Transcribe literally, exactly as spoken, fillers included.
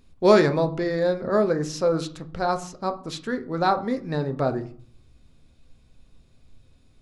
William will be in early so's to pass up the street without meeting anybody.